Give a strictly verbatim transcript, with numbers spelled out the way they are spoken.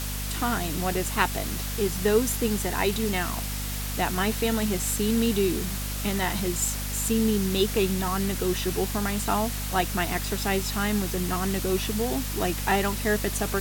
time, what has happened is those things that I do now, that my family has seen me do, and that has seen me make a non-negotiable for myself. Like my exercise time was a non-negotiable. Like, I don't care if it's upper